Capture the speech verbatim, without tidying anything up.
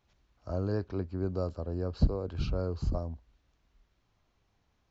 олег ликвидатор я все решаю сам